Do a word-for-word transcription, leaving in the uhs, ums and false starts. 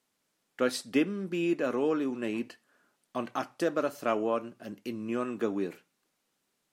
Does dim byd ar ôl i'w wneud, ond ateb yr athrawon yn union gywir.